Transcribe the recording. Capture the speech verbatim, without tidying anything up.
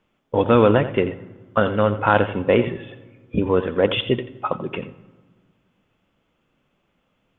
Although elected on a non-partisan basis, he was a registered Republican.